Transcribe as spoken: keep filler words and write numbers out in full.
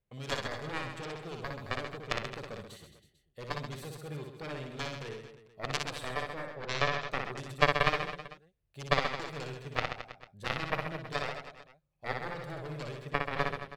ଜମିର ବହୁଳ ଅଞ୍ଚଳକୁ ଏବଂ ଘରକୁ ପୀଡ଼ିତ କରିଛି ଏବଂ ବିଶେଷ କରି ଉତ୍ତର ଇଂଲଣ୍ଡରେ ଅନେକ ସଡ଼କ ଓ ରେଳପଥ ବୁଡ଼ିଯିବା ଫଳରେ କିମ୍ବା ଅଟକି ରହିଥିବା ଯାନବାହନ ଦ୍ୱାରା ଅବରୋଧ ହୋଇ ରହିଥିବା ଫଳରେ